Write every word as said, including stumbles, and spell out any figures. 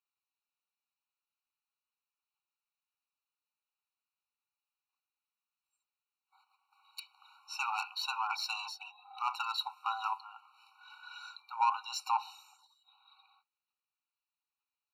C'est vrai, c'est vrai, c'est, c'est une intéressante manière de, de voir le destin.